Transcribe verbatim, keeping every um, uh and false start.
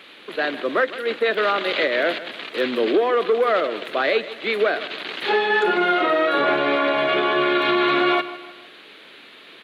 And the Mercury Theater on the Air in The War of the Worlds by H G Wells.